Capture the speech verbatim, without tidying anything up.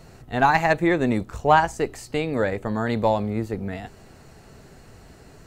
And I have here the new classic Stingray from Ernie Ball Music Man.